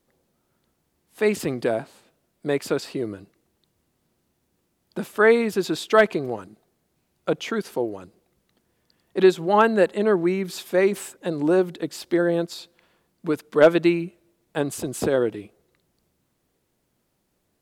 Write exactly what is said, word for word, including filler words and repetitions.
Facing death makes us human. The phrase is a striking one, a truthful one. It is one that interweaves faith and lived experience with brevity and sincerity.